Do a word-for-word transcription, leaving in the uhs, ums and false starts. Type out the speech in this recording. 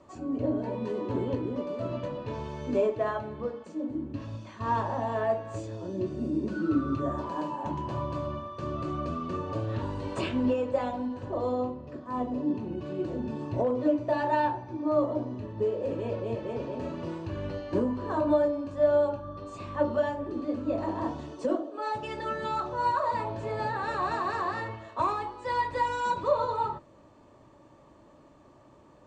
내 담보증 다쳐는다. 장례장터 가는 길은 오늘따라 먼데 누가 먼저 잡았느냐 조막에 눌러앉아